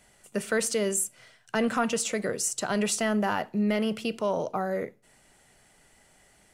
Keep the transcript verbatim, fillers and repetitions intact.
The first is unconscious triggers, to understand that many people are